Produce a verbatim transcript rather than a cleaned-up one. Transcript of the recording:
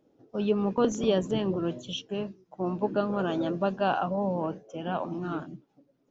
uyu mukozi yazengurukijwe ku mbuga nkoranyambaga ahohotera umwana